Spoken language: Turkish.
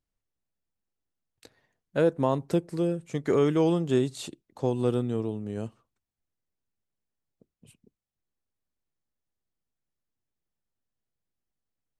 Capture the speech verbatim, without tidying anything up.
Evet, mantıklı. Çünkü öyle olunca hiç kolların yorulmuyor.